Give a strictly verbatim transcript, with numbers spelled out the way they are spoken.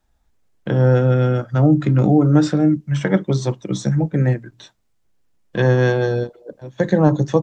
آه، احنا ممكن نقول مثلا، مش فاكر بالظبط بس احنا ممكن نهبط. آه، فاكر انها كانت فترة